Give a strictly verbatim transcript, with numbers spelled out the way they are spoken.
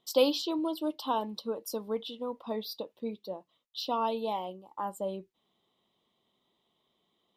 The station was returned to its original post at Puta, Chai Yeng as a